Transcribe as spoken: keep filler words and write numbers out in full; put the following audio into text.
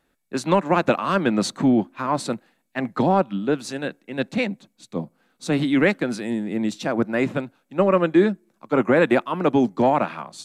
It's not right that I'm in this cool house and, and God lives in it in a tent still. So he reckons in, in his chat with Nathan, you know what I'm going to do? I've got a great idea. I'm going to build God a house.